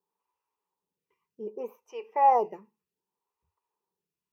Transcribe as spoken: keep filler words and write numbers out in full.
الاستفادة.